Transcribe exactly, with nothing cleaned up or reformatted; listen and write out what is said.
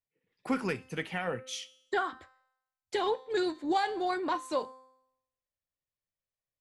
Quickly, to the carriage. Stop! Don't move one more muscle!